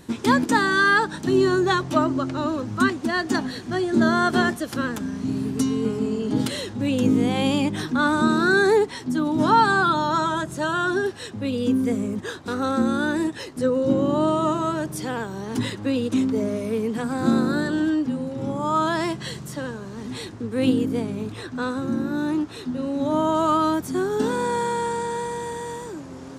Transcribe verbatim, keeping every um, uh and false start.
Yada, you love one, but yada, but you love her to find. Breathing on to water, breathing on to water, breathing on to water, breathing on to water.